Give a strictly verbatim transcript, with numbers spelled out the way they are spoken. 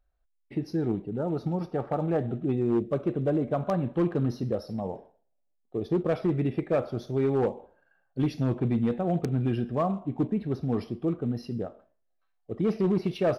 да, вы сможете оформлять пакеты долей компании только на себя самого. То есть вы прошли верификацию своего личного кабинета, он принадлежит вам, и купить вы сможете только на себя. Вот если вы сейчас